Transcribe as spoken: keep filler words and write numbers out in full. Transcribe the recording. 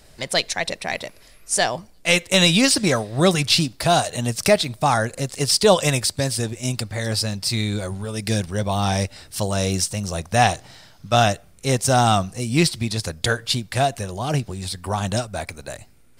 It's like tri-tip, tri-tip. So it, and it used to be a really cheap cut, and it's catching fire. It's it's still inexpensive in comparison to a really good ribeye, fillets, things like that. But it's um it used to be just a dirt cheap cut that a lot of people used to grind up back in the day.